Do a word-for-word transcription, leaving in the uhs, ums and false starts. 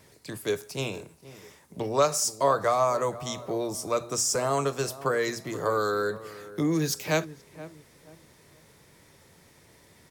through fifteen. Bless our God, O peoples, let the sound of his praise be heard, who has kept